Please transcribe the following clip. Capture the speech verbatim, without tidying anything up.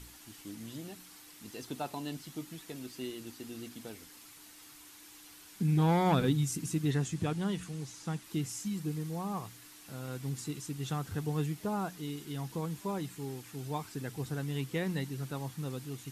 plus usine. Est-ce que tu attendais un petit peu plus quand même de ces, de ces deux équipages? Non, euh, c'est déjà super bien. Ils font cinq et six de mémoire. Euh, donc c'est déjà un très bon résultat. Et, et encore une fois, il faut, faut voir que c'est de la course à l'américaine avec des interventions de la voiture de